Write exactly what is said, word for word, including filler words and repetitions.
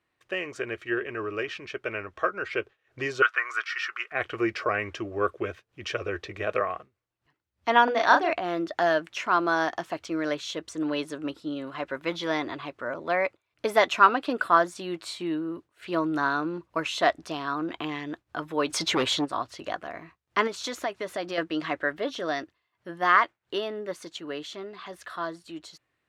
things. And if you're in a relationship and in a partnership, these are things that you should be actively trying to work with each other together on. And on the other end of trauma affecting relationships in ways of making you hypervigilant and hyperalert is that trauma can cause you to feel numb or shut down and avoid situations altogether. And it's just like this idea of being hypervigilant, that in the situation has caused you to